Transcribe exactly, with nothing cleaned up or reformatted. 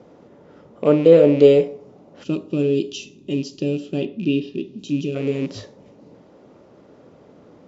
Ondeh ondeh, frog porridge and stir fried beef with ginger onions.